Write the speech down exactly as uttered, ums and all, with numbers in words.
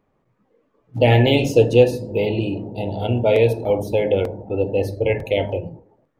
Daniel suggests Bailey, an unbiased outsider, to the desperate captain.